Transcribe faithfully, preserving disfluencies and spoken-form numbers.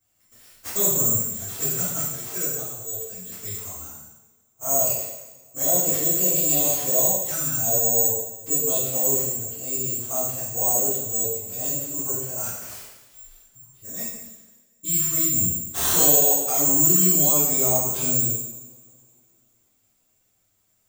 Alright, Merrick, if you're taking Nashville, I will dip my toes in the Canadian content waters and go to Vancouver tonight. Okay? E. Friedman. So I really wanted the opportunity